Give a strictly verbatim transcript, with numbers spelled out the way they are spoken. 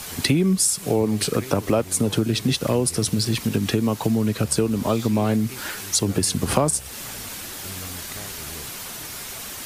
Teams und äh, da bleibt es natürlich nicht aus, dass man sich mit dem Thema Kommunikation im Allgemeinen so ein bisschen befasst.